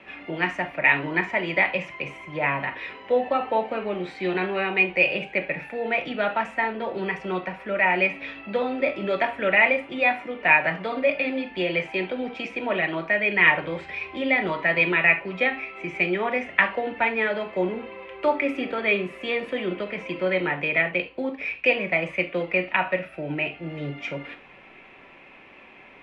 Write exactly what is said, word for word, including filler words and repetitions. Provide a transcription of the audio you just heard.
un azafrán, una salida especiada. Poco a poco evoluciona nuevamente este perfume y va pasando unas notas florales, donde, notas florales y afrutadas, donde en mi piel le siento muchísimo la nota de nardos y la nota de maracuyá. Sí, señores, acompañado con un toquecito de incienso y un toquecito de madera de oud que le da ese toque a perfume nicho.